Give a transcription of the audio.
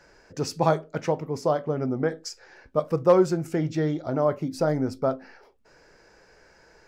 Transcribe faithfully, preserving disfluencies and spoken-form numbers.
despite a tropical cyclone in the mix. But for those in Fiji, I know I keep saying this, but